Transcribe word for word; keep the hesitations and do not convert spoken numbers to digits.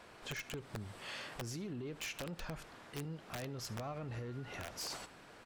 zerstörten. Sie lebt standhaft in eines wahren Helden Herz.